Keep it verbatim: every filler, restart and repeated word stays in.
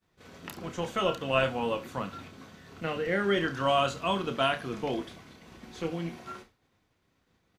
which will fill up the live well up front. Now the aerator draws out of the back of the boat, so when